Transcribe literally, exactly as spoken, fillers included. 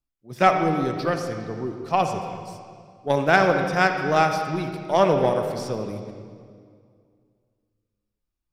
without really addressing the root cause of this. Well, now an attack last week on a water facility